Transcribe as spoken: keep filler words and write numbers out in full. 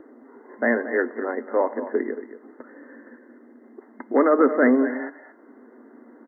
standing here tonight talking to you. One other thing